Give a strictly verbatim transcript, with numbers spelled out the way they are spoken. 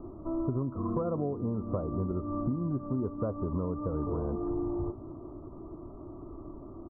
His incredible insight into this fiendishly effective military branch.